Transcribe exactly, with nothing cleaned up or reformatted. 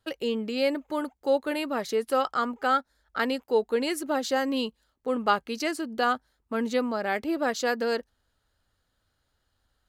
all इंडियेन पूण कोंकणी भाशेचो आमकां आनी कोंकणीच भाशा न्ही पूण बाकीचे सुद्दां म्हणजे मराठी भाशा धर